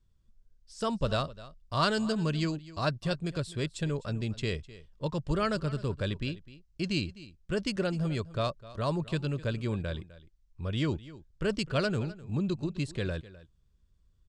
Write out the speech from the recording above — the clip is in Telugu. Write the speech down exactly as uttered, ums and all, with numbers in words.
సంపద, ఆనందం మరియు ఆధ్యాత్మిక స్వేచ్ఛను అందించే ఒక పురాణ కథతో కలిపి, ఇది ప్రతి గ్రంథం యొక్క ప్రాముఖ్యతను కలిగి ఉండాలి మరియు ప్రతి కళను ముందుకు తీసుకెళ్లాలి.